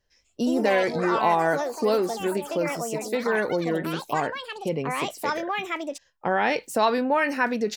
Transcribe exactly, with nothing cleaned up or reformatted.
Either Either you you are are close, really close, really close to close to six figure, or six figure, or you you already already are are hitting hitting six figure. So I'll be more than happy to All right, so I'll be more than happy to